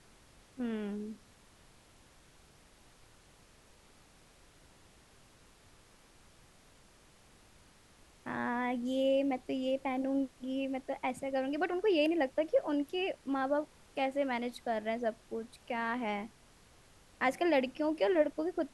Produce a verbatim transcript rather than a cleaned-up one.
हम्म। हाँ, ये मैं तो ये पहनूंगी, मैं तो ऐसा करूंगी, बट उनको ये नहीं लगता कि उनके माँ बाप कैसे मैनेज कर रहे हैं सब कुछ, क्या है। आजकल लड़कियों के और लड़कों के खुद